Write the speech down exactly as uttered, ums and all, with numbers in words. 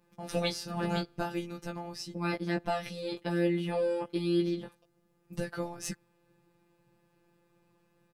En France, oui, on a oui. Paris notamment aussi. Ouais, il y a Paris, euh, Lyon et Lille. D'accord, c'est